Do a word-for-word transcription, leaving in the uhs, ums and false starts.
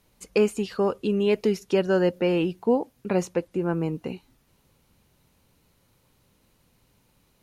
Es hijo y nieto izquierdo de P y Q, respectivamente.